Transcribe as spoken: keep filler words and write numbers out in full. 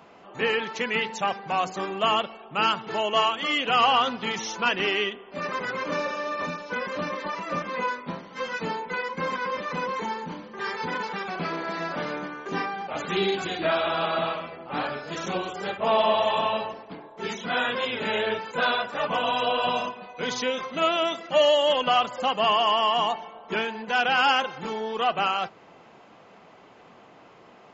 Mülkümü çapmasınlar, mahvola İran düşməni. Basicilər, ərtiş o sepah, düşməni etsə təbah. Işıqlıq olar sabah, göndərər nura bət.